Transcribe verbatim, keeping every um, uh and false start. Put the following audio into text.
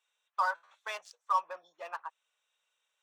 our friends from the media na